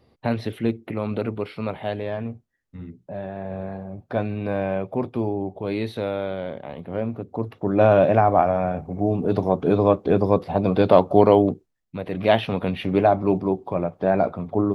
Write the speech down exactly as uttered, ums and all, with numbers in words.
هانس فليك اللي هو مدرب برشلونة الحالي يعني. مم. آه كان آه، كورته كويسة. يعني كان فاهم، كانت كورته كلها العب على هجوم، اضغط اضغط اضغط لحد ما تقطع الكورة وما ترجعش. ما كانش بيلعب لو بلوك ولا بتاع، لا كان كله